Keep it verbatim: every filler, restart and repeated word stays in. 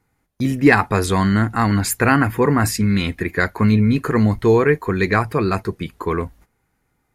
Il diapason ha una strana forma asimmetrica con il micromotore collegato al lato piccolo.